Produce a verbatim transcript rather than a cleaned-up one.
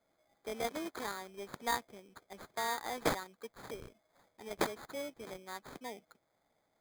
The living cloud was blackened as far as Jan could see, and it drifted in a night smoke.